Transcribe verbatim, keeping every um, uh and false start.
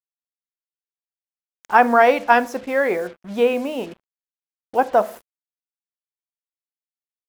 I'm right, I'm superior. Yay me. What the f-